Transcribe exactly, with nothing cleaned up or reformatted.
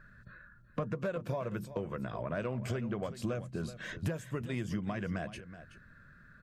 But the better part of it's over now, and I don't cling to what's left as desperately as you might imagine.